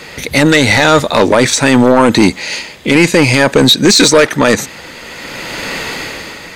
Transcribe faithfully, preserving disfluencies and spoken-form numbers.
and they have a lifetime warranty. Anything happens, this is like my